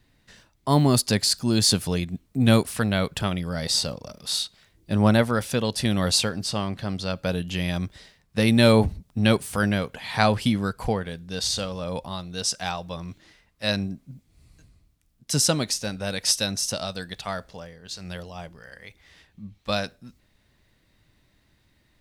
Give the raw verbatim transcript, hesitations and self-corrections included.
almost exclusively note-for-note Tony Rice solos. And whenever a fiddle tune or a certain song comes up at a jam, they know note-for-note how he recorded this solo on this album. And to some extent, that extends to other guitar players in their library. But